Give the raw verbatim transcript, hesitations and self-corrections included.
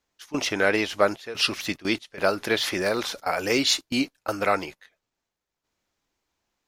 Els funcionaris van ser substituïts per altres fidels a Aleix i Andrònic.